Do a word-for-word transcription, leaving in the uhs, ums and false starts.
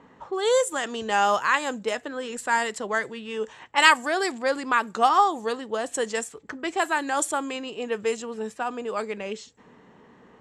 please let me know. I am definitely excited to work with you. And I really, really, my goal really was to just, because I know so many individuals and so many organizations,